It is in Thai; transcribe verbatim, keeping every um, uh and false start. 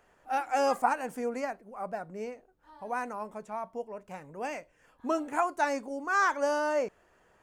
เออเออ Fast and Furious กูเอาแบบนี้เพราะว่าน้องเขาชอบพวกรถแข่งด้วยมึงเข้าใจกูมากเลย